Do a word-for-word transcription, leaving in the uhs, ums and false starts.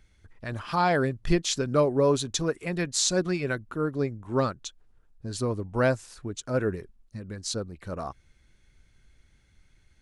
and higher in pitch the note rose until it ended suddenly in a gurgling grunt, as though the breath which uttered it had been suddenly cut off.